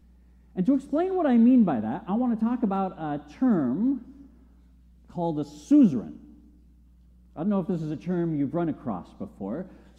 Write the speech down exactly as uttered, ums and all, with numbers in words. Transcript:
And to explain what I mean by that, I want to talk about a term called a suzerain. I don't know if this is a term you've run across before.